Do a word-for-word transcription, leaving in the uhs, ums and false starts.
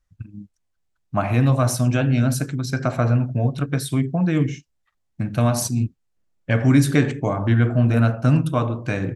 Uma renovação de aliança que você está fazendo com outra pessoa e com Deus. Então, assim, é por isso que tipo, a Bíblia condena tanto o adultério,